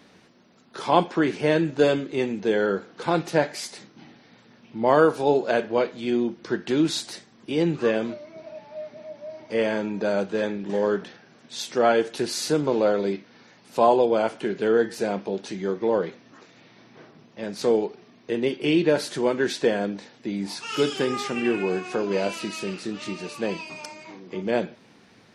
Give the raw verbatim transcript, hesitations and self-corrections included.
comprehend them in their context, marvel at what you produced in them, and uh, then, Lord, strive to similarly follow after their example to your glory. And so, aid us to understand these good things from your word, for we ask these things in Jesus' name. Amen.